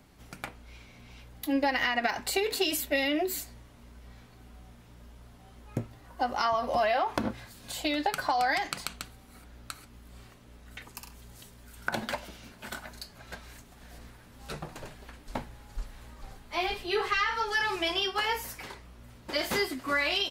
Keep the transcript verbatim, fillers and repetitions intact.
I'm going to add about two teaspoons of olive oil to the colorant. And if you have a little mini whisk, this is great.